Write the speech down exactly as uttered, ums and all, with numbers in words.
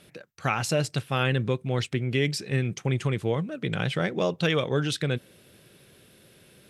process to find and book more speaking gigs in twenty twenty-four? That'd be nice, right? Well, I'll tell you what, we're just going to